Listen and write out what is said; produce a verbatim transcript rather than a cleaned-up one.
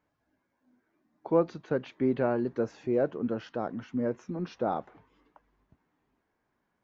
Kurze Zeit später litt das Pferd unter starken Schmerzen und starb.